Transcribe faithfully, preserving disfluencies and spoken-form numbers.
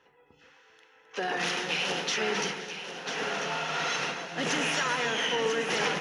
Burning hatred, a desire for revenge.